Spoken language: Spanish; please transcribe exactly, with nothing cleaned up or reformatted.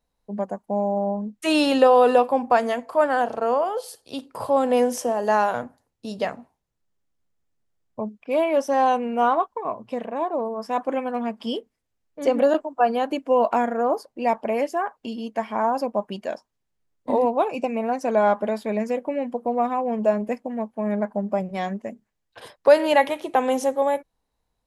Un patacón. Sí, lo, lo acompañan con arroz y con ensalada y ya. Ok, o sea, nada más como, qué raro. O sea, por lo menos aquí Ujú. siempre se acompaña tipo arroz, la presa y tajadas o papitas. Ujú. O bueno, y también la ensalada, pero suelen ser como un poco más abundantes como con el acompañante. Pues mira que aquí también se come